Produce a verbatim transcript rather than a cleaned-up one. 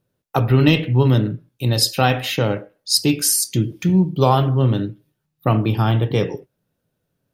A brunette woman in a striped shirt speaks to two blond women from behind a table.